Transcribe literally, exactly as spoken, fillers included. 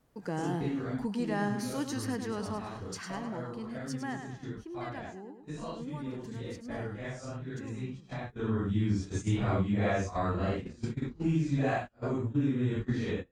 가 국이랑 소주 사주어서 잘 먹긴 했지만 힘내라고 응원도 들었지만 좀 the reviews to see how you guys are like. So if you could please do that, I would really, really appreciate it.